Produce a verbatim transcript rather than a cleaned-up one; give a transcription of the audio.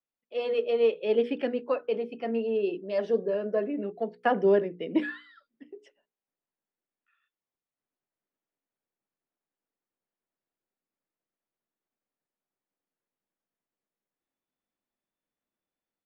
Ele ele ele fica me co ele fica me me ajudando ali no computador, entendeu?